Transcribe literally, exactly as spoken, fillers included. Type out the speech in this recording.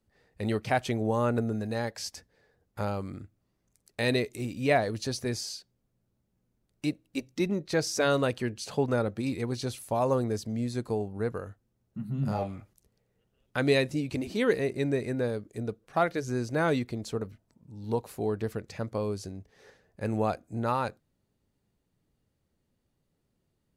and you were catching one and then the next. Um, and it, it, yeah, it was just this, it, it didn't just sound like you're just holding out a beat. It was just following this musical river. Mm-hmm. Um, I mean, I think you can hear it in the, in the, in the product as it is now. You can sort of look for different tempos and, and what not.